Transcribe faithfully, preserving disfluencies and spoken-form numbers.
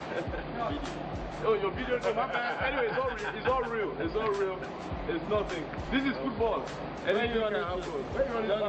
Oh, your video, no, my bad. Anyway, it's all real. It's all real. It's all real. It's nothing. This is football. And then you want to have